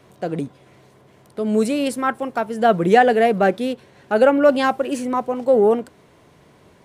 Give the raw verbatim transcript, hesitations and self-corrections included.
तगड़ी। तो मुझे ये स्मार्टफोन काफ़ी ज़्यादा बढ़िया लग रहा है। बाकी अगर हम लोग यहाँ पर इस स्मार्टफोन को ऑन